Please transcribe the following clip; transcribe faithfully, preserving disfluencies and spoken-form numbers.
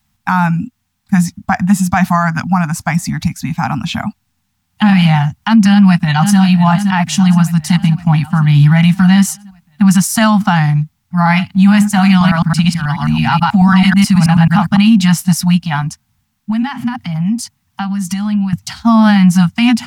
Um, because this is by far the, one of the spicier takes we've had on the show. Oh yeah, I'm done with it. I'll tell you what actually was the tipping point for me. You ready for this? It was a cell phone, right? U S Cellular particularly. I forwarded it to another company just this weekend. When that happened, I was dealing with tons of phantom